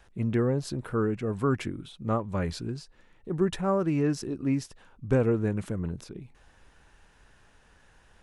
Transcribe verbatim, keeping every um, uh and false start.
Endurance and courage are virtues, not vices, and brutality is, at least, better than effeminacy.